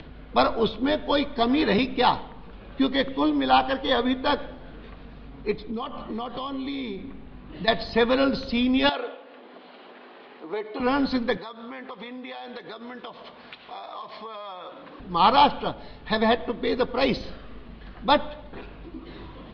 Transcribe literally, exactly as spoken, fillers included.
पर उसमें कोई कमी रही क्या? क्योंकि कुल मिलाकर के अभी तक it's not not only that several senior veterans in the government of India and the government of uh, of uh, Maharashtra have had to pay the price, but